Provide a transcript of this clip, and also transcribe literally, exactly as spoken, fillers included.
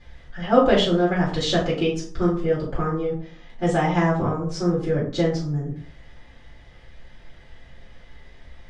I hope I shall never have to shut the gates of Plumfield upon you, as I have on some of your gentlemen.